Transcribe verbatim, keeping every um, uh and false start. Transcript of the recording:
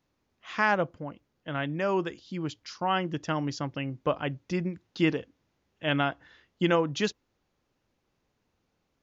had a point, and I know that he was trying to tell me something, but I didn't get it. And I, you know, just